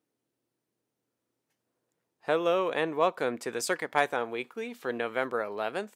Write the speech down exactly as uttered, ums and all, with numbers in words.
Hello and welcome to the CircuitPython Weekly for November eleventh,